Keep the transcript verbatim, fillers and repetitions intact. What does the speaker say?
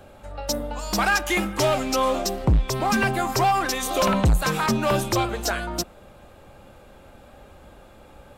But I keep going on, more like a rolling stone, cause I have no stopping time.